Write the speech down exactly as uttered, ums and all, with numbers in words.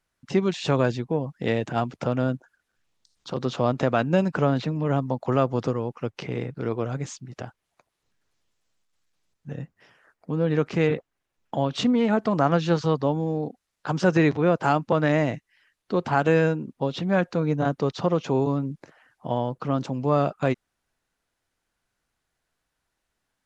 팁을 주셔가지고, 예, 다음부터는 저도 저한테 맞는 그런 식물을 한번 골라보도록 그렇게 노력을 하겠습니다. 네. 오늘 이렇게 어, 취미 활동 나눠주셔서 너무 감사드리고요. 다음번에 또 다른 뭐 취미 활동이나 또 서로 좋은 어, 그런 정보가